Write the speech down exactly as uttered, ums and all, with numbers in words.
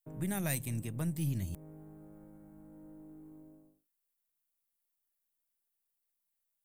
बिना लाइक इनके बनती ही नहीं।